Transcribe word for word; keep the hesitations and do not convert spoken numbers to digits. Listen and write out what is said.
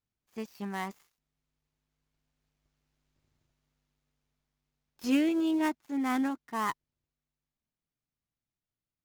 失礼します。じゅうにがつなのか